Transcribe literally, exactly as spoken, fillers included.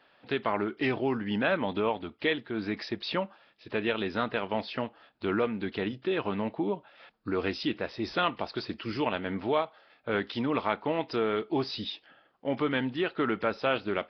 par le héros lui-même, en dehors de quelques exceptions, c'est-à-dire les interventions de l'homme de qualité, Renoncourt. Le récit est assez simple parce que c'est toujours la même voix euh, qui nous le raconte euh, aussi. On peut même dire que le passage de la